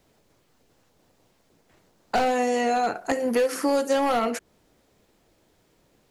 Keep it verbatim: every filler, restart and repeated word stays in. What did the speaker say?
哎呀，哎，你别说，今天晚上